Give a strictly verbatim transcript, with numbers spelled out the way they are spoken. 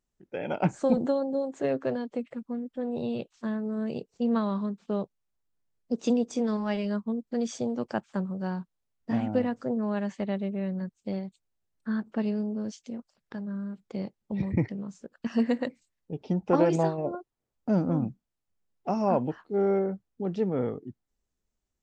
みたいな。そう、どんどん強くなってきた。本当に、あの、い今は本当、一日の終わりが本当にしんどかったのが、うだいぶん。楽に終わらせられるようになって、あ、やっぱり運動してよかったなーって思ってます。え筋トレ葵さんの、は、うんううん。ん。ああ、あ、僕もジム行っ